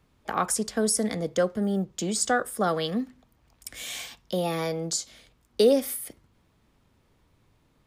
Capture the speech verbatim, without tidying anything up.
The oxytocin and the dopamine do start flowing. And if